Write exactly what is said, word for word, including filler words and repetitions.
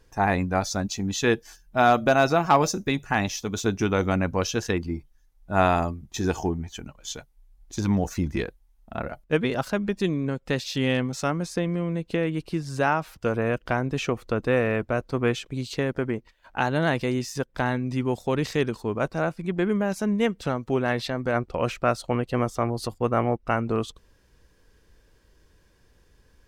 ته این داستان چی میشه. به نظر حواست به این پنج تا به صورت جداگانه باشه خیلی چیز خوب میتونه باشه، چیز مفیدیه. آره ببین آخه بدون نکتهش چیه، مثلا مثل این میمونه که یکی ضعف داره، قندش افتاده، بعد تو بهش میگی که ببین الان اگه یه چیز قندی بخوری خیلی خوبه، بعد طرف میگه ببین من اصلا نمیتونم بلندشم برم تا آشپزخونه که مثلا واسه خودم قند درست کنم.